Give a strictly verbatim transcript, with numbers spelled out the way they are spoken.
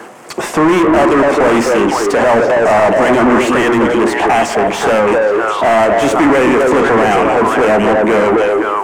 three other places to help uh, bring understanding to this passage. So uh, just be ready to flip around. Hopefully I won't go